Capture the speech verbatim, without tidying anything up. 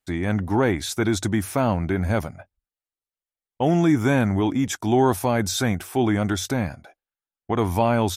and grace that is to be found in heaven. Only then will each glorified saint fully understand what a vile